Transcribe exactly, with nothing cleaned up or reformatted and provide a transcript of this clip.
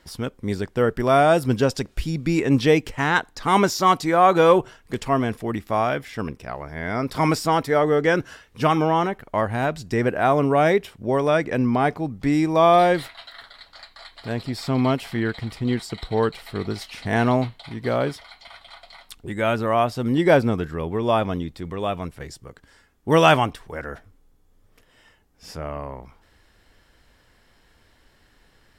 Smith, Music Therapy Lads, Majestic P B and J Cat, Thomas Santiago, Guitar Man forty-five, Sherman Callahan, Thomas Santiago again, John Moronic, R-Habs, David Allen Wright, Warleg, and Michael B. Live. Thank you so much for your continued support for this channel, you guys. You guys are awesome. And you guys know the drill. We're live on YouTube. We're live on Facebook. We're live on Twitter. So...